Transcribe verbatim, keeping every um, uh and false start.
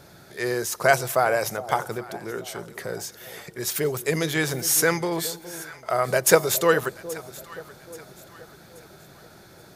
is classified as an apocalyptic literature because it is filled with images and symbols um, that tell the story of